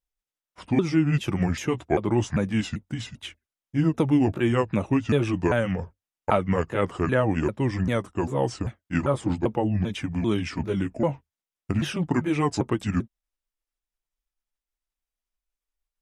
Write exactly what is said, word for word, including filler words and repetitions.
В тот же вечер мой счет подрос на десять тысяч, и это было приятно, хоть и ожидаемо. Однако от халявы я тоже не отказался, и раз уж до полуночи было еще далеко, решил пробежаться по территории.